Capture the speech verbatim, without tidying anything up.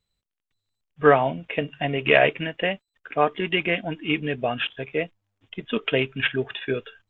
Brown kennt eine geeignete, geradlinige und ebene Bahnstrecke, die zur Clayton-Schlucht führt.